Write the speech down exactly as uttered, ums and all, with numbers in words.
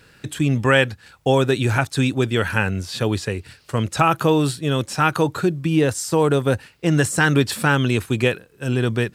between bread or that you have to eat with your hands, shall we say. From tacos, you know, taco could be a sort of a in the sandwich family if we get a little bit